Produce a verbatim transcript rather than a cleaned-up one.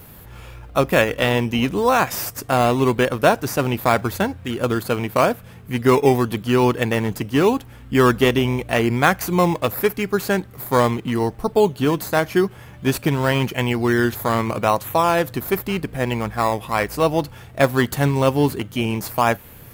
Okay, and the last uh, little bit of that, the seventy-five percent, the other seventy-five, if you go over to guild and then into guild, you're getting a maximum of fifty percent from your purple guild statue. This can range anywhere from about five to fifty depending on how high it's leveled. Every ten levels it gains five